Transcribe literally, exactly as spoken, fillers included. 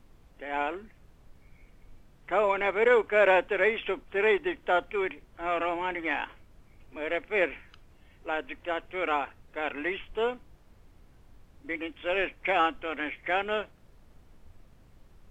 Real. Ca un avereu care a trăit sub trei dictaturi în România. Mă refer la dictatura carlistă, bineînțeles cea antonescană,